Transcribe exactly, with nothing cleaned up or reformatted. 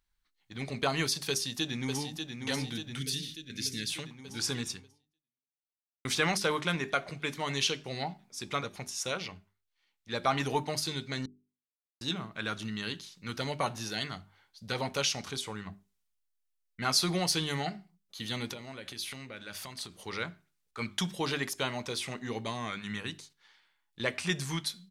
Et donc ont permis aussi de faciliter des nouveaux faciliter des gammes de, d'outils à destination de ces métiers. Donc finalement, SkyWalkLab n'est pas complètement un échec pour moi, c'est plein d'apprentissage. Il a permis de repenser notre manière à l'ère du numérique, notamment par le design, davantage centré sur l'humain. Mais un second enseignement, qui vient notamment de la question bah, de la fin de ce projet, comme tout projet d'expérimentation urbain euh, numérique, la clé de voûte